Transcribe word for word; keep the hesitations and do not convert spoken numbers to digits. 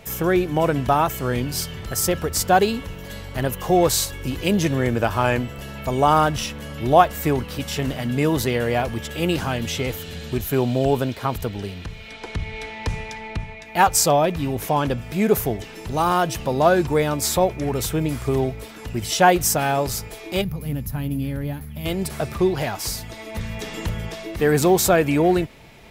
Three modern bathrooms, a separate study, and of course the engine room of the home, the large, light-filled kitchen and meals area which any home chef would feel more than comfortable in. Outside you will find a beautiful, large, below-ground saltwater swimming pool with shade sails, ample entertaining area and a pool house. There is also the all